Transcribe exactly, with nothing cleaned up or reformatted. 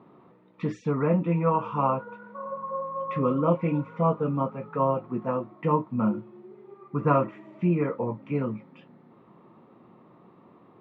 to surrender your heart to a loving Father, Mother God without dogma, without fear or guilt.